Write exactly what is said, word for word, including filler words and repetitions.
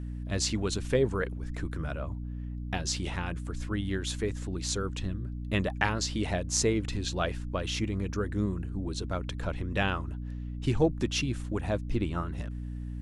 as he was a favorite with Cucumetto, as he had for three years faithfully served him, and as he had saved his life by shooting a dragoon who was about to cut him down, he hoped the chief would have pity on him.